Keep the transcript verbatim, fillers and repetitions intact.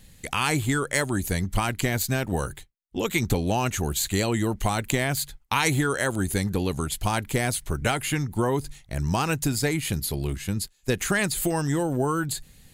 I Hear Everything Podcast Network. Looking to launch or scale your podcast? I Hear Everything delivers podcast production, growth, and monetization solutions that transform your words